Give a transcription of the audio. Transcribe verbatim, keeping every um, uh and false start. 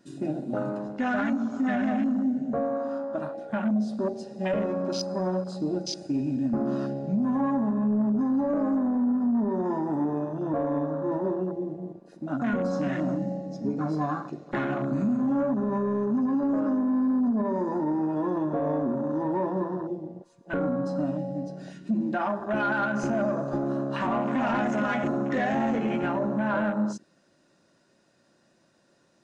Feel like dying, but I promise we'll take this world to its feet and move mountains. We gon' walk it down. Move mountains, and I'll rise up. I'll rise like the day. I'll rise.